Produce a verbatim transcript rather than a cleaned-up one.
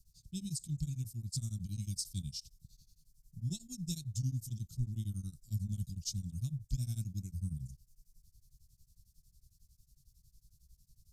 maybe it's competitive for a time, but he gets finished. What would that do for the career of Michael Chandler? How bad would it hurt him?